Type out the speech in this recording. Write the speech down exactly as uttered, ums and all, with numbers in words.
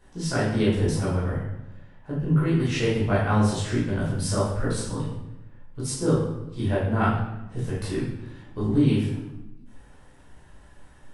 This idea of his, however, had been greatly shaken by Alice's treatment of himself personally, but still he had not, hitherto, believed